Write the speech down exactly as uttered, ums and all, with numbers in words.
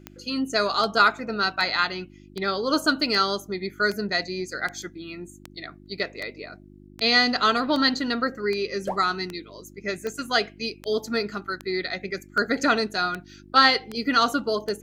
protein. So I'll doctor them up by adding, you know, a little something else, maybe frozen veggies or extra beans. You know, you get the idea. And honorable mention number three is ramen noodles, because this is like the ultimate comfort food. I think it's perfect on its own, but you can also bulk this